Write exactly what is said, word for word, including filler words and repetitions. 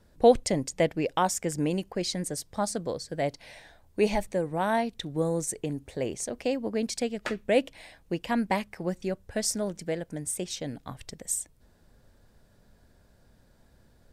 important that we ask as many questions as possible so that we have the right wills in place. Okay, we're going to take a quick break. We come back with your personal development session after this.